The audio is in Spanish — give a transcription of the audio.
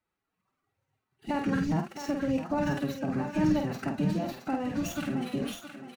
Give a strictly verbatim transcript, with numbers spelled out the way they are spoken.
La hermandad se dedicó a la restauración de las capillas para el uso religioso.